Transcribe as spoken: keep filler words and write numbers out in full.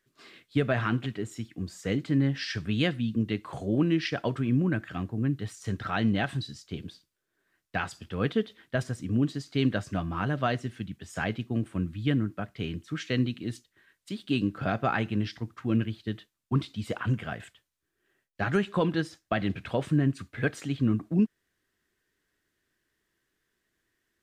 Hierbei handelt es sich um seltene, schwerwiegende chronische Autoimmunerkrankungen des zentralen Nervensystems. Das bedeutet, dass das Immunsystem, das normalerweise für die Beseitigung von Viren und Bakterien zuständig ist, sich gegen körpereigene Strukturen richtet und diese angreift. Dadurch kommt es bei den Betroffenen zu plötzlichen und un